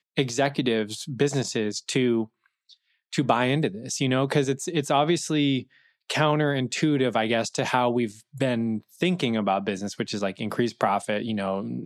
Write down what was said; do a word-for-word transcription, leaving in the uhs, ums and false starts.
executives, businesses to to buy into this, you know, because it's it's obviously counterintuitive, I guess, to how we've been thinking about business, which is like increase profit, you know,